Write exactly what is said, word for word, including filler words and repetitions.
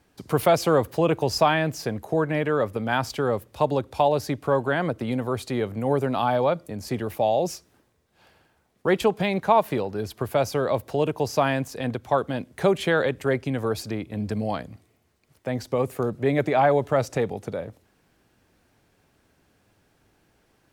Professor of Political Science and coordinator of the Master of Public Policy program at the University of Northern Iowa in Cedar Falls. Rachel Payne-Caulfield is Professor of Political Science and Department Co-Chair at Drake University in Des Moines. Thanks both for being at the Iowa Press table today.